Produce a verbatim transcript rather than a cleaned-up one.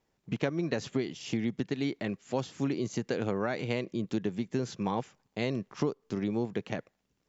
Becoming desperate, she repeatedly and forcefully inserted her right hand into the victim's mouth and throat to remove the cap.